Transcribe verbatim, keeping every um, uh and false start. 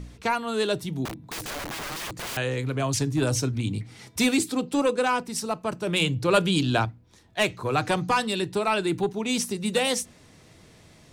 canone della tivù, eh, l'abbiamo sentita da Salvini, ti ristrutturo gratis l'appartamento, la villa. Ecco la campagna elettorale dei populisti di destra